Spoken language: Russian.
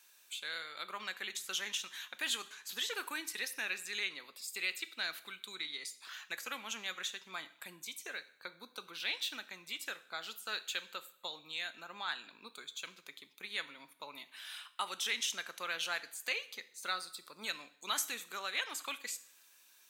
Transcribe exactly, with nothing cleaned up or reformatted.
Вообще огромное количество женщин. Опять же, вот смотрите, какое интересное разделение. Вот стереотипное в культуре есть, на которое можем не обращать внимания. Кондитеры, как будто бы женщина-кондитер кажется чем-то вполне нормальным. Ну, то есть чем-то таким приемлемым вполне. А вот женщина, которая жарит стейки, сразу типа, не, ну, у нас-то есть в голове, насколько